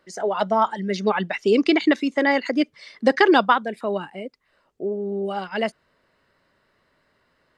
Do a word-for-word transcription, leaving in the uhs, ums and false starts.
أو أعضاء المجموعة البحثية. يمكن إحنا في ثنايا الحديث ذكرنا بعض الفوائد وعلى